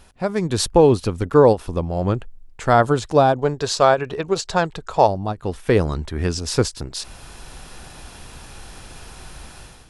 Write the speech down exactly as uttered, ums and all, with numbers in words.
Having disposed of the girl for the moment, Travers Gladwin decided it was time to call Michael Phelan to his assistance.